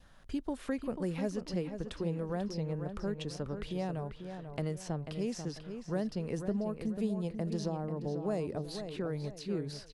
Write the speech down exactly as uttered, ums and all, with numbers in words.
People frequently hesitate between the renting and the purchase of a piano, and in some cases, renting is the more convenient and desirable way of securing its use.